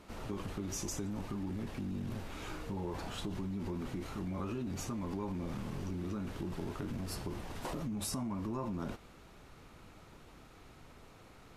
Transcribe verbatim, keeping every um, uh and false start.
Должен находиться в состоянии алкогольного опьянения, вот, чтобы не было никаких морожений. Самое главное – замерзание вплоть до локального исхода. Но самое главное –